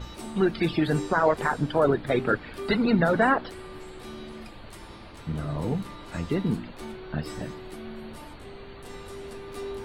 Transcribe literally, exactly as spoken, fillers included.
Blue tissues and flower pattern toilet paper. Didn't you know that? No, I didn't, I said.